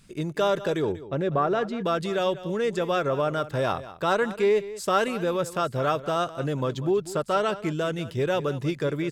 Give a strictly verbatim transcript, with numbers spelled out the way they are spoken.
ઇનકાર કર્યો અને બાલાજી બાજીરાવ પુણે જવા રવાના થયા કારણ કે સારી વ્યવસ્થા ધરાવતા અને મજબૂત સતારા કિલ્લાની ઘેરાબંધી કરવી